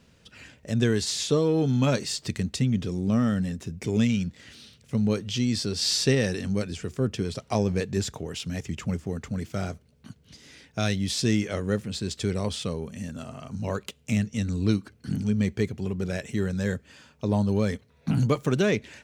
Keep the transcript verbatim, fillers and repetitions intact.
And there is so much to continue to learn and to glean from what Jesus said and what is referred to as the Olivet Discourse, Matthew twenty-four and twenty-five. Uh, you see uh, references to it also in uh, Mark and in Luke. We may pick up a little bit of that here and there along the way. But for today,